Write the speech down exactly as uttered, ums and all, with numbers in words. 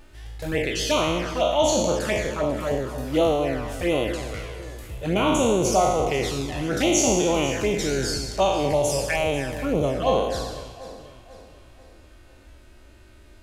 to make it shine, but also protect the powder powder from yellowing or failing. It mounted in the stock location and retains some of the O E M features, but we've also added and improved on others.